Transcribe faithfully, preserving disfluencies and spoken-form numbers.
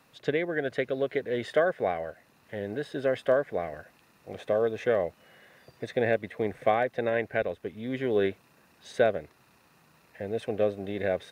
So today we're going to take a look at a star flower, and this is our star flower, the star of the show. It's going to have between five to nine petals, but usually seven. And this one does indeed have